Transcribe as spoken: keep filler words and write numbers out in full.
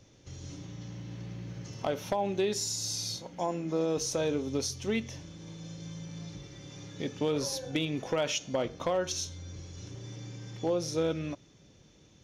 I found this on the side of the street. It was being crashed by cars. It was an